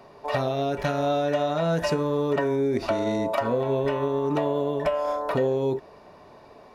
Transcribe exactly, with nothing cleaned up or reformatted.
働ちょる人の心